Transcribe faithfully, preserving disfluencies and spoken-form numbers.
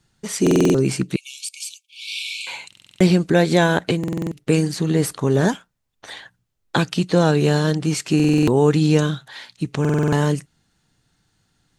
Sí, disciplinas. Por ejemplo, allá en Pénsula Escolar, aquí todavía dan disque teoría y por